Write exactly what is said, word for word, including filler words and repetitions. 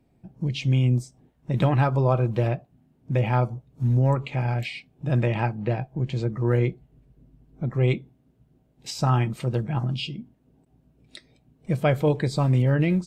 which means they don't have a lot of debt. They have more cash than they have debt, which is a great, a great sign for their balance sheet. If I focus on the earnings,